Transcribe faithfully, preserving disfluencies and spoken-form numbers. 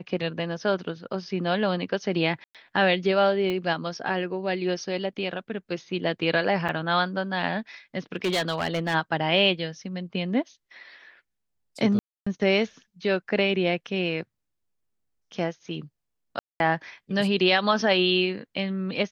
querer de nosotros, o si no, lo único sería haber llevado, digamos, algo valioso de la tierra, pero pues si la tierra la dejaron abandonada, es porque ya no vale nada para ellos, ¿sí me entiendes? Sí, claro. Entonces, yo creería que, que así. Nos iríamos ahí en